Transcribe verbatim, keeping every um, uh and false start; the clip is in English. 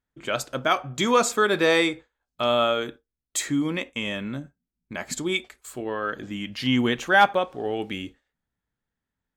just about do us for today. Uh, tune in next week for the G-Witch wrap-up, where we'll be